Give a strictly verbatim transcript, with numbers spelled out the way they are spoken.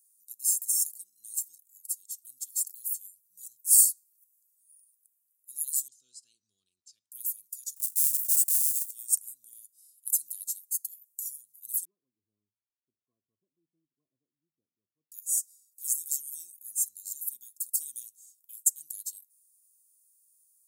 but this is the second notable outage in just a few months. And that is your Thursday morning tech briefing. Catch up on all the full stories, reviews and more at engadget dot com. And if you like what you're hearing, subscribe to our tech briefings wherever you get your podcasts. Please leave us a review and send us your feedback to T M A at engadget.